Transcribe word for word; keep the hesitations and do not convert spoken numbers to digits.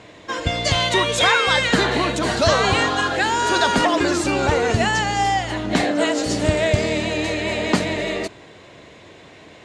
to tell my people to go to the promised land.